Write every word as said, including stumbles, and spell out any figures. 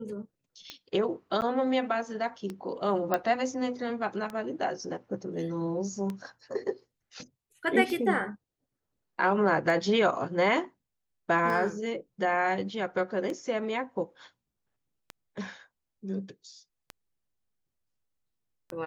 Eu amo a minha base da Kiko. Amo. Vou até ver se não entra na na validade, né? Porque eu também não uso. Quanto é que Enfim. tá? Vamos lá, da Dior, né? Ah, Base da Dior. Pior que eu nem sei a minha cor. Meu Deus.